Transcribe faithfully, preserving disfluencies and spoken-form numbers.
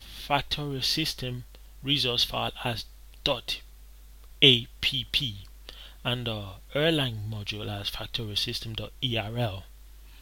factorial system resource file as .app and our Erlang module as factorial system.erl.